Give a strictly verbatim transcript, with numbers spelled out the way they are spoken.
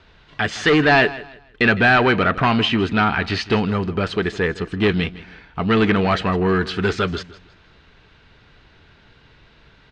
I say that in a bad way, but I promise you it's not. I just don't know the best way to say it, so forgive me. I'm really going to watch my words for this episode.